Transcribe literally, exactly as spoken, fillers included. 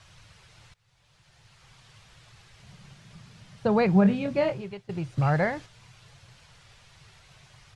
So wait, what do you get? You get to be smarter?